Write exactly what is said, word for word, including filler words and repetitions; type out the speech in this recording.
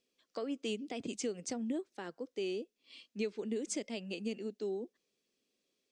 có uy tín tại thị trường trong nước và quốc tế. Nhiều phụ nữ trở thành nghệ nhân ưu tú.